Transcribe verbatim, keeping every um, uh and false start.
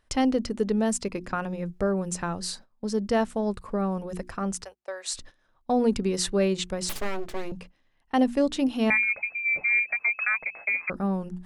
tended to the domestic economy of Berwin's house, was a deaf old crone with a constant thirst, only to be assuaged by strong drink, and a filching hand of her own,